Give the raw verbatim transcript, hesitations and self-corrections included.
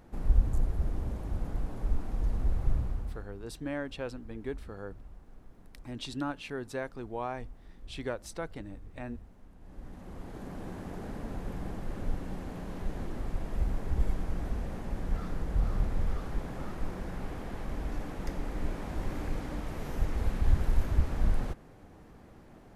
for her. This marriage hasn't been good for her, and she's not sure exactly why she got stuck in it. And